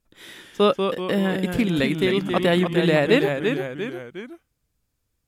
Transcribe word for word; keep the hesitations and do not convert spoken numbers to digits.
Så uh, i tillegg til at jeg jubilerer